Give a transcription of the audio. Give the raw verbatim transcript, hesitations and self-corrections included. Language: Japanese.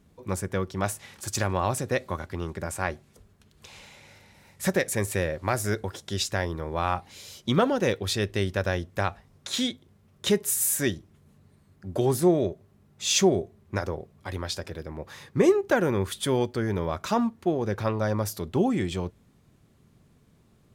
載せておきます。そちらも合わせてご確認ください。さて先生、まずお聞きしたいのは、今まで教えていただいた気・血水、五臓、小などありましたけれども、メンタルの不調というのは漢方で考えますとどういう状態